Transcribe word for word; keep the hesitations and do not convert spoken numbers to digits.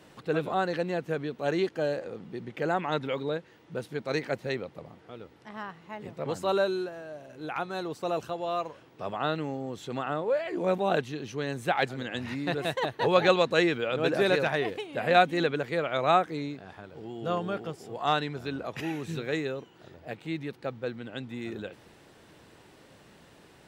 مختلف. انا غنيتها بطريقه بكلام عاد العقله بس بطريقه هيبه طبعا. حلو. اه حلو. وصل العمل وصل الخبر طبعا وسمعه وضاج شوي انزعج من عندي بس هو قلبه طيب. نوجه له تحيه. تحياتي له بالاخير عراقي. حلو. لا ما يقصر. واني مثل اخوه الصغير اكيد يتقبل من عندي.